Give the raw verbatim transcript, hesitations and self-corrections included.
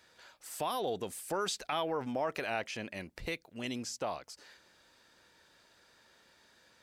Follow the first hour of market action and pick winning stocks.